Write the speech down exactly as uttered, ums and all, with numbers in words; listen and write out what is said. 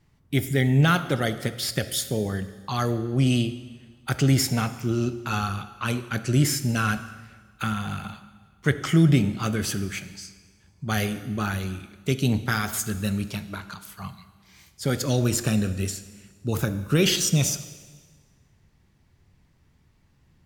if they're not the right steps forward, are we at least not uh, I at least not uh, precluding other solutions by by taking paths that then we can't back up from? So it's always kind of this, both a graciousness